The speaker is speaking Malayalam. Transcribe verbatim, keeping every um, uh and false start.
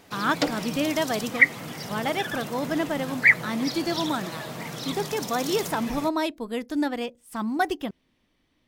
ആ കവിതയുടെ വരികൾ വളരെ പ്രകോപനപരവും അനുചിതവുമാണ്. ഇതൊക്കെ വലിയ സംഭവമായി പുകഴ്ത്തുന്നവരെ സമ്മതിക്കണം.